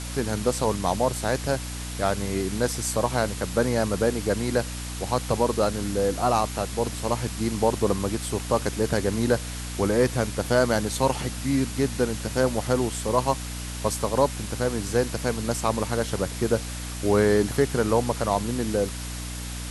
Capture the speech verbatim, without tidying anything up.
في الهندسه والمعمار ساعتها، يعني الناس الصراحه يعني كانت بانيه مباني جميله. وحتى برضه يعني القلعه بتاعت برضه صلاح الدين برضه لما جيت صورتها كانت لقيتها جميله، ولقيتها انت فاهم يعني صرح كبير جدا انت فاهم وحلو الصراحه. فاستغربت انت فاهم ازاي انت فاهم الناس عملوا حاجه شبه كده. والفكره اللي هم كانوا عاملين